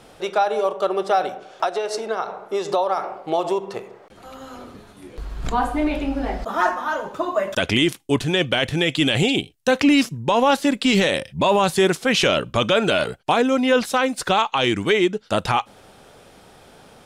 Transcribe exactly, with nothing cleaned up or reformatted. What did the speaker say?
अधिकारी और कर्मचारी अजय सिन्हा इस दौरान मौजूद थे। बॉस ने मीटिंग बुलाई। बाहर बाहर उठो बैठो। तकलीफ उठने बैठने की नहीं, तकलीफ बवासीर की है। बवासीर, फिशर, भगंदर, पाइलोनियल साइंस का आयुर्वेद तथा